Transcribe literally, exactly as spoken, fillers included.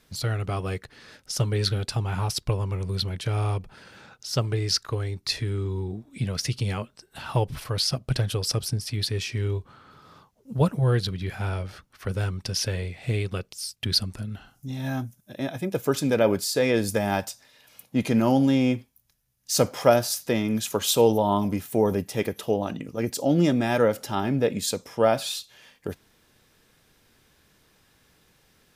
concerned about like somebody's going to tell my hospital I'm going to lose my job. Somebody's going to, you know, seeking out help for a potential substance use issue. What words would you have for them to say, hey, let's do something? Yeah, I think the first thing that I would say is that you can only suppress things for so long before they take a toll on you. Like it's only a matter of time that you suppress